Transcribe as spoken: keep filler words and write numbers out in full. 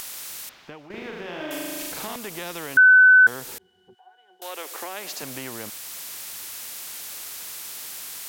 that we then come together and share the body and blood of Christ and be reminded